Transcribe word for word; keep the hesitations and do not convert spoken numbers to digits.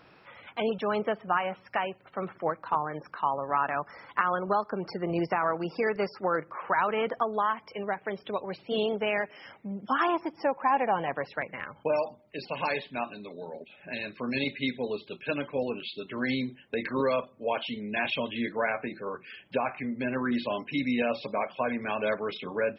And he joins us via Skype from Fort Collins, Colorado. Alan, welcome to the NewsHour. We hear this word crowded a lot in reference to what we're seeing there. Why is it so crowded on Everest right now? Well, it's the highest mountain in the world. And for many people, it's the pinnacle, it's the dream. They grew up watching National Geographic or documentaries on P B S about climbing Mount Everest or read